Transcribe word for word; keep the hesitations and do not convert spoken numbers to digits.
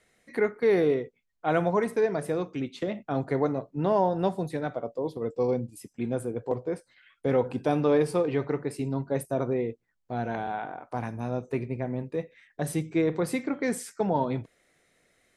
Creo que a lo mejor esté demasiado cliché, aunque bueno, no, no funciona para todos, sobre todo en disciplinas de deportes, pero quitando eso, yo creo que sí, nunca es tarde para, para nada técnicamente. Así que pues sí, creo que es como